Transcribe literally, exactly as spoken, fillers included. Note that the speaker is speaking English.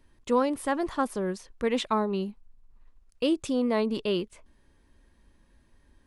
Joined seventh Hussars, British Army. eighteen ninety-eight.